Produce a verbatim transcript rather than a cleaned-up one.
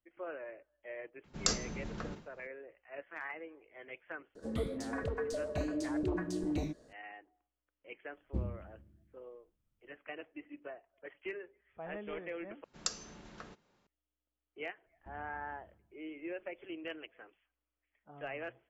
Before uh, uh, this uh, get started, as having an exams, uh, and exams for us, so it is kind of busy, but but still I'm not able to. Yeah, uh, it was actually internal exams, uh, so I was